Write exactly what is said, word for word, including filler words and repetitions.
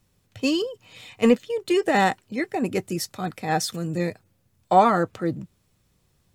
P. And if you do that, you're going to get these podcasts when they are produced.